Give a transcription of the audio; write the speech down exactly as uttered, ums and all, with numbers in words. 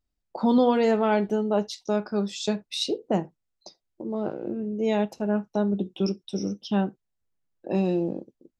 Konu oraya vardığında açıklığa kavuşacak bir şey de. Ama e, diğer taraftan böyle durup dururken e,